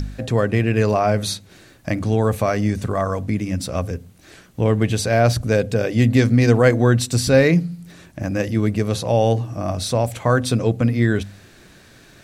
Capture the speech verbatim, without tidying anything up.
to our day-to-day lives and glorify you through our obedience of it. Lord, we just ask that uh, you'd give me the right words to say and that you would give us all uh, soft hearts and open ears